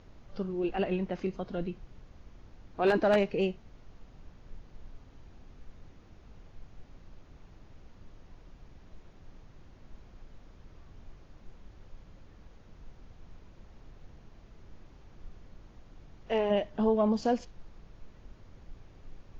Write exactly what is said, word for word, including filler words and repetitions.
والقلق اللي انت فيه الفتره دي، ولا انت رايك ايه؟ آه هو مسلسل